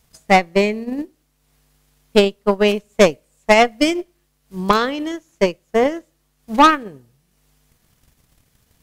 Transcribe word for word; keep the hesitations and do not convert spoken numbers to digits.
seven, take away six. seven minus six is one.